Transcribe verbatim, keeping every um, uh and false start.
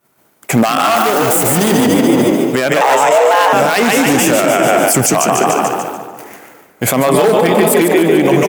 Knabe und Familie werden reichlicher zu zahlen. Ich sag mal so, P T C ist irgendwie noch ein